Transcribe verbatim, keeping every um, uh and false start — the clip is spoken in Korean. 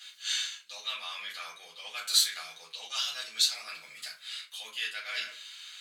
너가 마음을 다하고 너가 뜻을 다하고 너가 하나님을 사랑하는 겁니다. 거기에다가